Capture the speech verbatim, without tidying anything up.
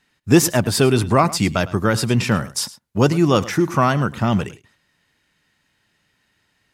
This episode is brought to you by Progressive Insurance. Whether you love true crime or comedy,